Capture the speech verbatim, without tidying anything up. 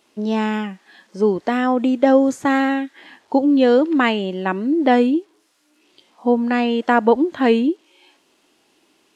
Nhà, dù tao đi đâu xa, cũng nhớ mày lắm đấy. Hôm nay tao bỗng thấy